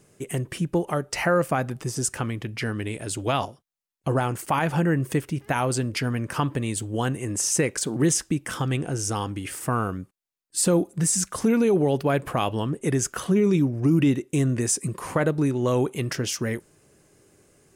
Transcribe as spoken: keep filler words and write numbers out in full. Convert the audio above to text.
and people are terrified that this is coming to Germany as well. Around five hundred fifty thousand German companies, one in six, risk becoming a zombie firm. So this is clearly a worldwide problem. It is clearly rooted in this incredibly low interest rate.